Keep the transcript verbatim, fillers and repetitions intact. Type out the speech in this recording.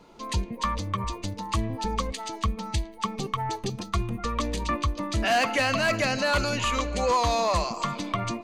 ekene kenelu Chukwu